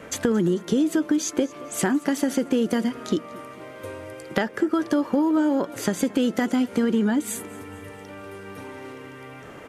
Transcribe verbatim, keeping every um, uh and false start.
等に継続して参加させていただき、落語と法話をさせていただいております。